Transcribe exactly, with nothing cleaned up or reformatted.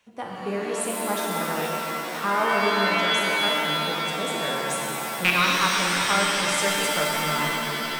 That very same question of like, how are we going to address the parking for these visitors and not have them park in the surface parking lot